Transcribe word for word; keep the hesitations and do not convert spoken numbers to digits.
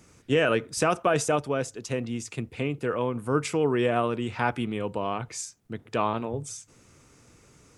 Yeah, like South by Southwest attendees can paint their own virtual reality Happy Meal box, McDonald's.